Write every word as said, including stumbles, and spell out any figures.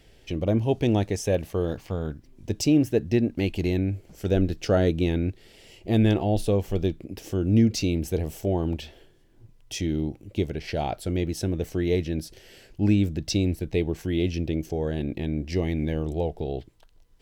But I'm hoping, like I said, for, for the teams that didn't make it in, for them to try again, and then also for the for new teams that have formed to give it a shot. So maybe some of the free agents leave the teams that they were free agenting for and, and join their local